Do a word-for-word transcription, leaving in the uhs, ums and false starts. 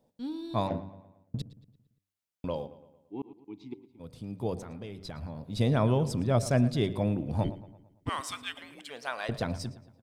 哦，楼，我我记得有听过长辈讲哦，以前想说什么叫三界公炉哈，啊，三界公炉基本上来讲是